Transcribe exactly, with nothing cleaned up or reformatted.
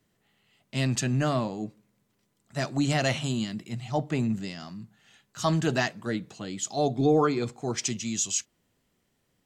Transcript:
and to know that we had a hand in helping them come to that great place. All glory, of course, to Jesus.